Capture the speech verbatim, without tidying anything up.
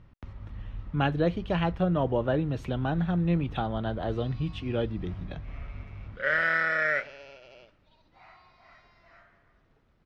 مدرکی که حتی ناباوری مثل من هم نمیتواند از آن هیچ ایرادی بگیرد.